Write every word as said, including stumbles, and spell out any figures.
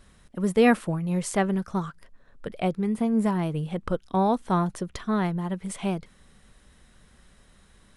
It was therefore near seven o'clock, but Edmund's anxiety had put all thoughts of time out of his head.